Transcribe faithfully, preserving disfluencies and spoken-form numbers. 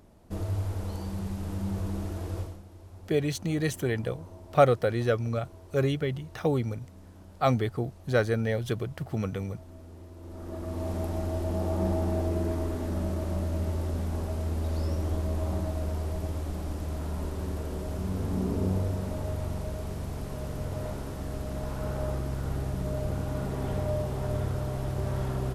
पेरिसनि रेस्टुरेन्टआव भारतारि जामुंआ ओरैबायदि थावैमोन, आं बेखौ जाजेननायाव जोबोद दुखु मोनदोंमोन।